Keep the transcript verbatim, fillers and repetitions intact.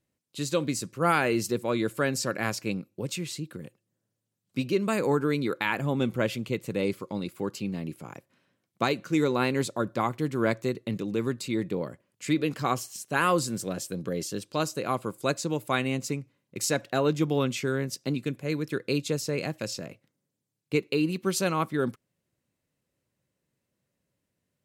Just don't be surprised if all your friends start asking, what's your secret? Begin by ordering your at-home impression kit today for only fourteen ninety-five. Byte Clear aligners are doctor-directed and delivered to your door. Treatment costs thousands less than braces, plus they offer flexible financing, accept eligible insurance, and you can pay with your H S A F S A. Get eighty percent off your impression